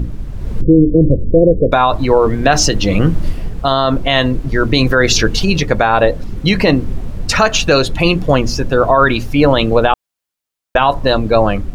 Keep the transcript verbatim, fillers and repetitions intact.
being empathetic about your messaging, um, and you're being very strategic about it, you can touch those pain points that they're already feeling without, without them going,